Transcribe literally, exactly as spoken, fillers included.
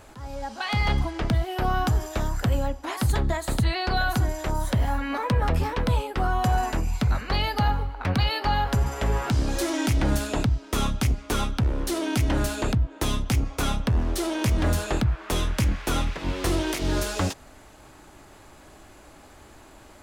Baila conmigo, que diga el paso te sigo. Seamos más que amigos, amigos, amigos.